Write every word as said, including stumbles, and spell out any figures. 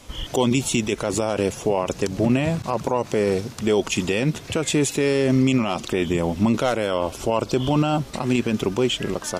condiții de cazare foarte bune, aproape de Occident, ceea ce este minunat, cred eu. Mâncarea foarte bună, am venit pentru băi și relaxare.